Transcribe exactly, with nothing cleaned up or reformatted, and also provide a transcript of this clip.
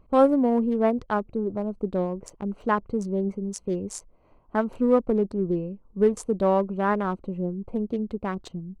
Furthermore, he went up to one of the dogs and flapped his wings in his face and flew up a little way, whilst the dog ran after him, thinking to catch him.